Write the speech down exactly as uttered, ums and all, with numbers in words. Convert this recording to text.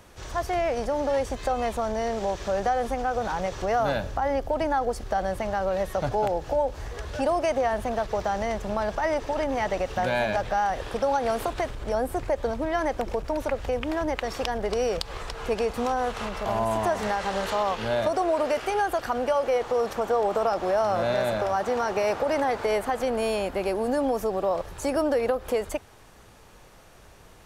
사실 이 정도의 시점에서는 뭐 별다른 생각은 안 했고요. 네. 빨리 골이 나고 싶다는 생각을 했었고 꼭 기록에 대한 생각보다는 정말 빨리 골인해야 되겠다는 네. 생각과 그동안 연습했, 연습했던, 훈련했던, 고통스럽게 훈련했던 시간들이 되게 주마등처럼 아. 스쳐 지나가면서 네. 저도 모르게 뛰면서 감격에 또 젖어오더라고요. 네. 그래서 또 마지막에 골인할 때 사진이 되게 우는 모습으로 지금도 이렇게 책